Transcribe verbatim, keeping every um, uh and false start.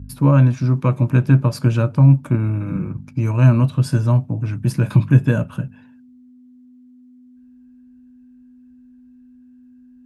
L'histoire elle n'est toujours pas complétée parce que j'attends que qu'il y aurait une autre saison pour que je puisse la compléter après.